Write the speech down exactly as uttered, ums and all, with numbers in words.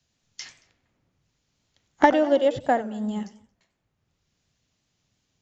орел и решка армения